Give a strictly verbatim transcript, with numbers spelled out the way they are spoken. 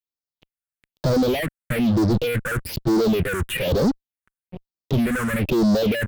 Formula and digital type speedometer ఇచ్చారు. ఇందులో మనకి మెగా